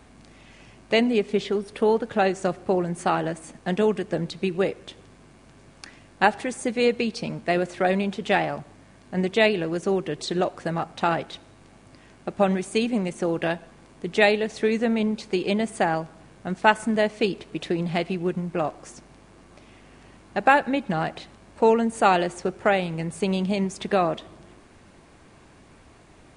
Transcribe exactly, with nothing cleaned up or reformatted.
Then the officials tore the clothes off Paul and Silas and ordered them to be whipped. After a severe beating, they were thrown into jail, and the jailer was ordered to lock them up tight. Upon receiving this order, the jailer threw them into the inner cell and fastened their feet between heavy wooden blocks. About midnight, Paul and Silas were praying and singing hymns to God.